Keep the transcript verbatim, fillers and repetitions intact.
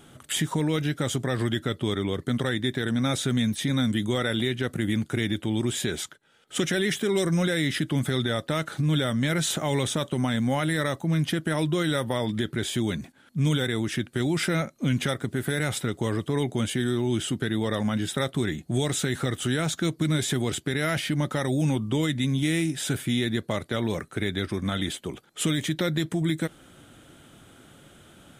psihologic asupra judecătorilor pentru a-i determina să mențină în vigoare legea privind creditul rusesc. Socialiștilor nu le-a ieșit un fel de atac, nu le-a mers, au lăsat-o mai moale, iar acum începe al doilea val de presiuni. Nu le-a reușit pe ușă, încearcă pe fereastră cu ajutorul Consiliului Superior al Magistraturii. Vor să-i hărțuiască până se vor speria și măcar unul, doi din ei să fie de partea lor, crede jurnalistul. Solicitat de Publica